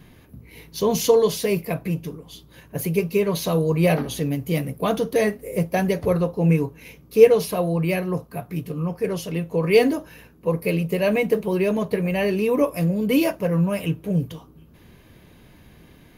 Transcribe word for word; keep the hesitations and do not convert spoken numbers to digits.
Son solo seis capítulos. Así que quiero saborearlo, ¿se me entiende? ¿Cuántos de ustedes están de acuerdo conmigo? Quiero saborear los capítulos. No quiero salir corriendo porque literalmente podríamos terminar el libro en un día, pero no es el punto.